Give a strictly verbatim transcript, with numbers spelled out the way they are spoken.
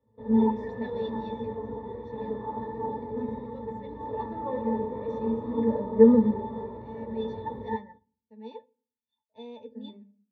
يلا بينا. آه ماشي، هبدأ أنا. تمام. آه اتنين.